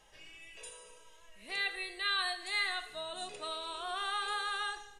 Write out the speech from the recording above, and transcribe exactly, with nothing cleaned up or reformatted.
Every now and then I fall apart.